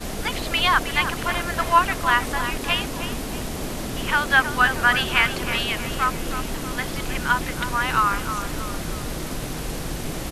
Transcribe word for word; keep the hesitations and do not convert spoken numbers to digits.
Lift me up and I can put him in the water glass on your table. He held up one muddy hand to me and promptly lifted him up into my arms.